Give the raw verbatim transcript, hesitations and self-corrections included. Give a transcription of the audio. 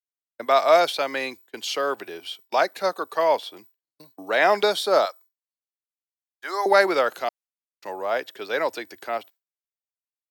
and by us I mean conservatives, like Tucker Carlson, round us up, do away with our constitutional rights because they don't think the Constitution